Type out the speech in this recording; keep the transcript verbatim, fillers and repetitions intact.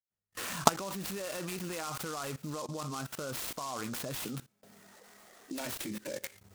I got into it immediately after I won my first sparring session. Nice toothpick.